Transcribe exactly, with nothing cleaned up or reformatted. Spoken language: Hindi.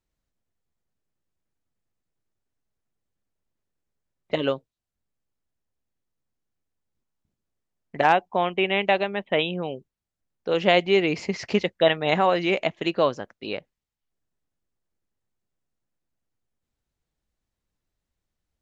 चलो। डार्क कॉन्टिनेंट अगर मैं सही हूँ तो शायद ये रेसिस के चक्कर में है और ये अफ्रीका हो सकती है।